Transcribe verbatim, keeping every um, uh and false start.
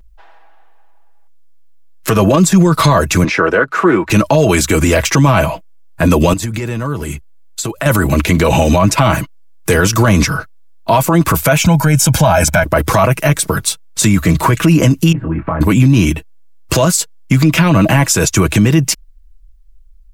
For the ones who work hard to ensure their crew can always go the extra mile, and the ones who get in early so everyone can go home on time, there's Grainger, offering professional-grade supplies backed by product experts so you can quickly and easily find what you need. Plus, you can count on access to a committed team